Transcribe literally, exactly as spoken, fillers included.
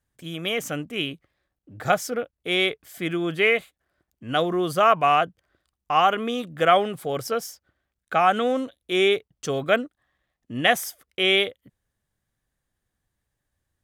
तीमे सन्ति घस्र् ए फिरूज़ेह्, Nowruzabad, army ground फोर्सस्, कानून् ए चोगन्, नेस्फ् ए